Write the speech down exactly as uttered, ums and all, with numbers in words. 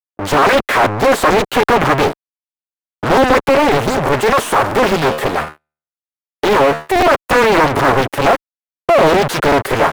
ଜଣେ ଖାଦ୍ୟ ସମୀକ୍ଷକ ଭାବେ ମୋ ମତରେ ଏହି ଭୋଜନ ସ୍ୱାଦହୀନ ଥିଲା। ଏ ଅତି ମାତ୍ରାରେ ରନ୍ଧା ହୋଇଥିଲା ଓ ଅରୁଚିକର ଥିଲା।